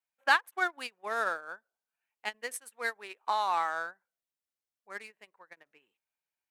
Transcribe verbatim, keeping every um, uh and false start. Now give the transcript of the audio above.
That's where we were, and this is where we are. Where do you think we're going to be?